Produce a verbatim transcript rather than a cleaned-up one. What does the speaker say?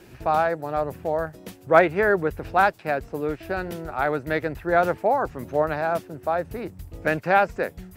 five, one out of four. Right here with the flat cat solution, I was making three out of four from four and a half and five feet. Fantastic.